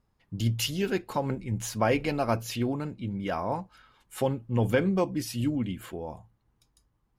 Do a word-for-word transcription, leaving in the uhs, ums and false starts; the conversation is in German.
Die Tiere kommen in zwei Generationen im Jahr von November bis Juli vor.